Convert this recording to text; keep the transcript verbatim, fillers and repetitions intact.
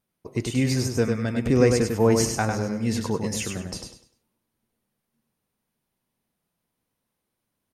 It uses the manipulated voice as a musical instrument.